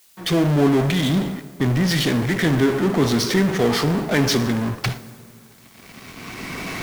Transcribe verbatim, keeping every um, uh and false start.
Entomologie in die sich entwickelnde Ökosystemforschung einzubinden.